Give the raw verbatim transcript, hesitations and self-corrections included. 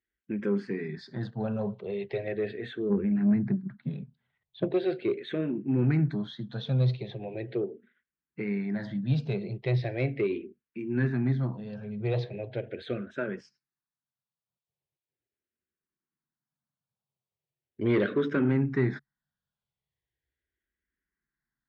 Entonces es bueno eh, tener es- eso en la mente porque son cosas que son momentos, situaciones que en su momento eh, las viviste intensamente y, y no es lo mismo eh, revivirlas con otra persona, ¿sabes? Mira, justamente